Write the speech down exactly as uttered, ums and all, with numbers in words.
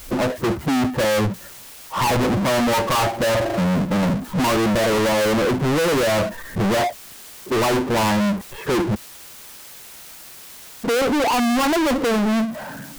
expertise of how to become more process and, and smarter, better way. And it's really a direct lifeline straight. Absolutely, and one of the things